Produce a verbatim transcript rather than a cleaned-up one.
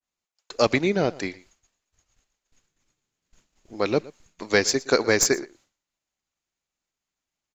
अभी नहीं नहाती? मतलब वैसे क, वैसे